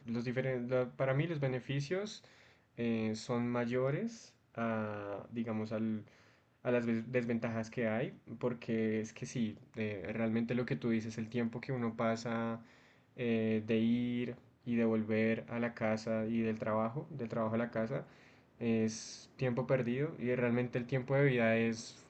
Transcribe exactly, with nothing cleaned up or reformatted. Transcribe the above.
Los diferen- la- para mí los beneficios eh, son mayores a, digamos, al- a las des- desventajas que hay, porque es que sí, eh, realmente lo que tú dices, el tiempo que uno pasa eh, de ir y de volver a la casa y del trabajo, del trabajo a la casa, es tiempo perdido y realmente el tiempo de vida es